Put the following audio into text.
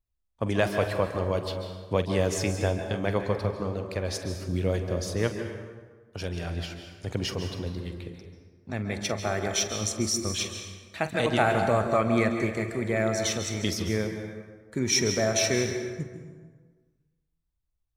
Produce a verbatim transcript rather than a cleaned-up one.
ami lefagyhatna, vagy, vagy ilyen szinten megakadhatna, nem keresztül fúj rajta a szél. Zseniális. Nekem is van otthon egy egyébként. Nem megy csapágyasra, az biztos. Hát meg egy a páratartalmi értékek, ugye az is azért, hogy külső-belső.